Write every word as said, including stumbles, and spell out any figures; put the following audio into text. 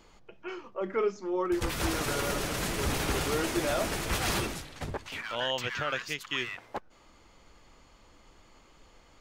I could have sworn he was here, man. Where is he now? Oh, they're trying to kick you.